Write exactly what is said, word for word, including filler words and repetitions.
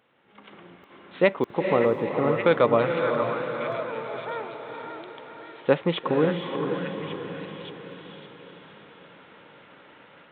Sehr cool. Guck mal, Leute, jetzt haben wir einen Völkerball. Ist das nicht cool?